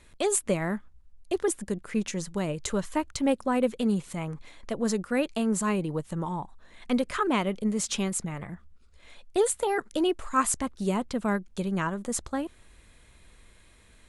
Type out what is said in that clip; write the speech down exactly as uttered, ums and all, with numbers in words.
Is there? It was the good creature's way to affect to make light of anything that was a great anxiety with them all, and to come at it in this chance manner. Is there any prospect yet of our getting out of this place?